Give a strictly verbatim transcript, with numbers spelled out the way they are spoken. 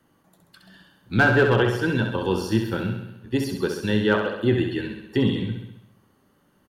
Ma d iḍrisen ɣezzifen d iseggasen aya ideg n tin.